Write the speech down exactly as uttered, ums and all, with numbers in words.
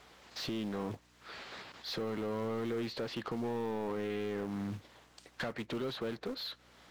Sí, no. Solo lo he visto así como eh, capítulos sueltos